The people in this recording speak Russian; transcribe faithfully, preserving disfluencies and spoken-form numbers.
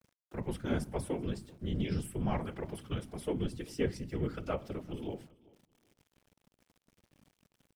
Пропускная способность не ниже суммарной пропускной способности всех сетевых адаптеров узлов.